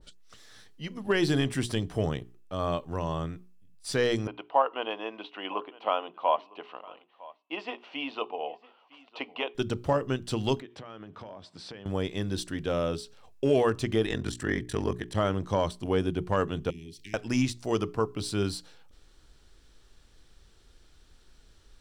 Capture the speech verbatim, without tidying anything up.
You raise an interesting point, uh, Ron, saying the department and industry look at time and cost differently. Is it feasible to get the department to look at time and cost the same way industry does, or to get industry to look at time and cost the way the department does, at least for the purposes